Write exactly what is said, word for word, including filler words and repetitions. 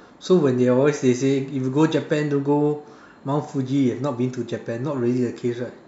so when they always they say if you go Japan don't go Mount Fuji you have not been to Japan not really the case right